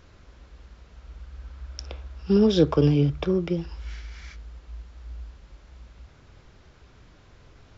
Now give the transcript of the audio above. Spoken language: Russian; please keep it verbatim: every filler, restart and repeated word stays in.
музыку на ютубе